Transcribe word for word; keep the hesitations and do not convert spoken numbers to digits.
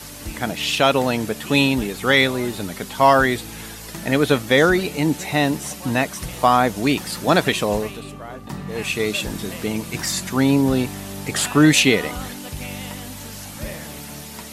kind of shuttling between the Israelis and the Qataris. And it was a very intense next five weeks. One official described the negotiations as being extremely excruciating.